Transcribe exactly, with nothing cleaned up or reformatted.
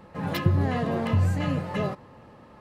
Marroncito.